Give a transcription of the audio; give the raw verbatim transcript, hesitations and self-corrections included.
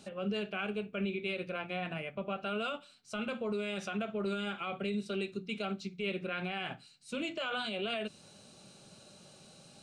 வந்து டார்கெட் பண்ணிக்கிட்டே இருக்கிறாங்க. நான் எப்ப பார்த்தாலும் சண்டை போடுவேன் சண்டை போடுவேன் அப்படின்னு சொல்லி குத்தி காமிச்சுக்கிட்டே இருக்கிறாங்க. சுனிதாலாம் எல்லா இடத்துல